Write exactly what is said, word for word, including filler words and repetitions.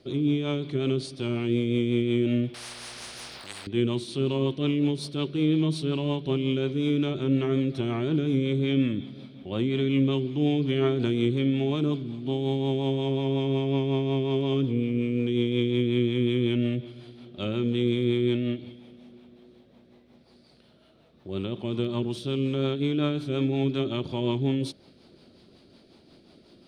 إياك نستعين اهدنا الصراط المستقيم صراط الذين أنعمت عليهم غير المغضوب عليهم ولا الضالين آمين. ولقد أرسلنا إلى ثمود أخاهم